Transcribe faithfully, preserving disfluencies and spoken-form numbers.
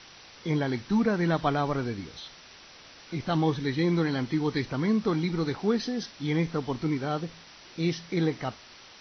en la lectura de la Palabra de Dios. Estamos leyendo en el Antiguo Testamento el libro de Jueces y en esta oportunidad es el capítulo